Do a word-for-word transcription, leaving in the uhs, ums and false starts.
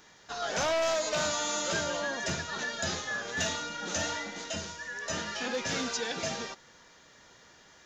Şuradaki ince.